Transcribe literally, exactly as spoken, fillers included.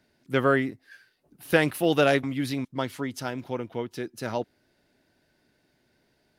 they're very thankful that I'm using my free time, quote unquote, to, to help.